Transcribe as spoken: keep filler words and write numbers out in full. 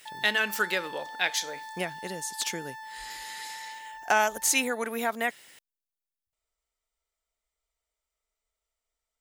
And unforgivable, actually. Yeah, it is. It's truly. Uh, let's see here. What do we have next?